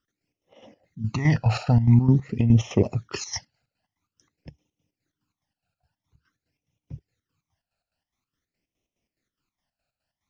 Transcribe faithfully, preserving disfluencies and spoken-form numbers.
They often move in flocks.